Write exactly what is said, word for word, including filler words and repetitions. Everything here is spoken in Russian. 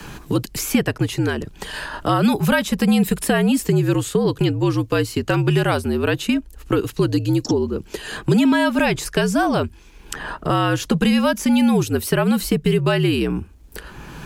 Вот все так начинали. А, ну, врач – это не инфекционист и не вирусолог, нет, боже упаси. Там были разные врачи, вплоть до гинеколога. Мне моя врач сказала, а, что прививаться не нужно, все равно все переболеем.